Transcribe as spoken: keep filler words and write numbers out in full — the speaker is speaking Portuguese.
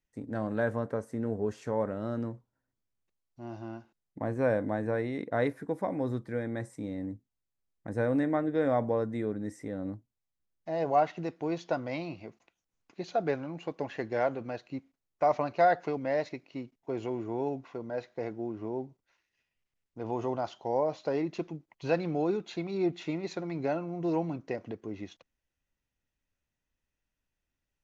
Sim, não, levanta assim no rosto chorando. Aham. Mas é, mas aí, aí ficou famoso o trio M S N. Mas aí o Neymar não ganhou a bola de ouro nesse ano. É, eu acho que depois também, eu fiquei sabendo, eu não sou tão chegado, mas que tava falando que, ah, que foi o Messi que coisou o jogo, foi o Messi que carregou o jogo, levou o jogo nas costas, aí ele, tipo, desanimou e o time, o time, se eu não me engano, não durou muito tempo depois disso.